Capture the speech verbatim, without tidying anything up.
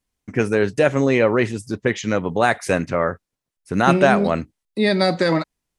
because there's definitely a racist depiction of a black centaur. So not mm, that one. Yeah, not that one.